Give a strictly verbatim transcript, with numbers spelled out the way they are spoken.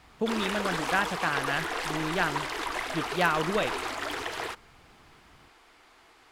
พรุ่งนี้มันวันหยุดราชการนะรู้ยังหยุดยาวด้วย